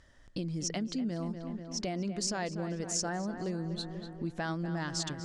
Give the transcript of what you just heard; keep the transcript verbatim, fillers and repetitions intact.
In his empty mill, standing beside one of its silent looms, we found the master.